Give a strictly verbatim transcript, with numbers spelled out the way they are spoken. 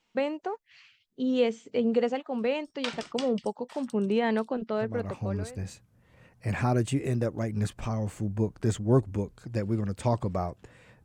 convento y es, e ingresa al convento y está como un poco confundida, ¿no? Con todo el about protocolo. Homelessness. And how did you end up writing this powerful book, this workbook that we're going to talk about?